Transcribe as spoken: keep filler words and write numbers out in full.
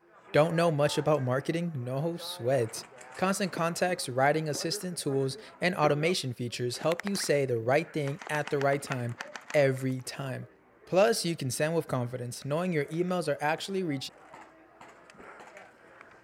Don't know much about marketing? No sweat. Constant Contact's writing assistant tools and automation features help you say the right thing at the right time every time. Plus, you can send with confidence, knowing your emails are actually reaching